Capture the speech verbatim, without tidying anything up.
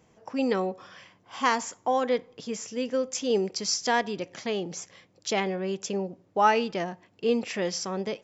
Aquino has ordered his legal team to study the claims, generating wider interest on the